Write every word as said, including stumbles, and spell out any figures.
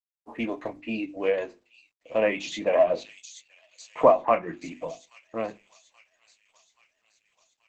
people compete with an agency that has twelve hundred people, right?